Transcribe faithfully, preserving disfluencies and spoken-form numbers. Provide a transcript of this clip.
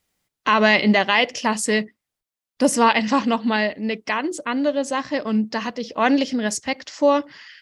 Aber in der Reitklasse, das war einfach nochmal eine ganz andere Sache und da hatte ich ordentlichen Respekt vor.